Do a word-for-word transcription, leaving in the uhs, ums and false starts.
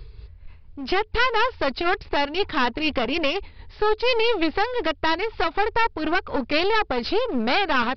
જથ્થાના સચોટ સ્તરની ખાતરી કરીને સૂચિની વિસંગતતાને સફળતાપૂર્વક ઉકેલ્યા પછી મેં રાહત